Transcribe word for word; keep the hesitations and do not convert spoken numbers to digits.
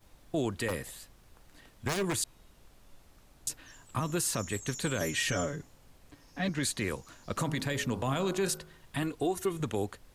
or death. Their responses are the subject of today's show. Andrew Steele, a computational biologist and author of the book